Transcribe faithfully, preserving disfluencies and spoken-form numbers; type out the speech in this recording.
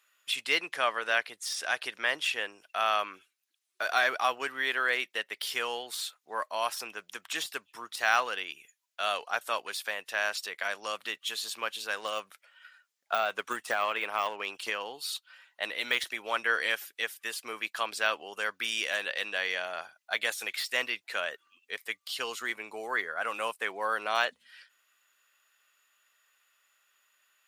you didn't cover that I could I could mention. Um, I I would reiterate that the kills were awesome. The, the just the brutality uh, I thought was fantastic. I loved it just as much as I loved uh, the brutality in Halloween Kills. And it makes me wonder if, if this movie comes out, will there be an, an a uh, I guess an extended cut if the kills were even gorier? I don't know if they were or not.